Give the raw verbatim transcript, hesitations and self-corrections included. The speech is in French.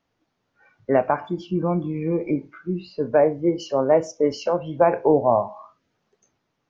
La partie suivante du jeu est plus basée sur l'aspect survival horror.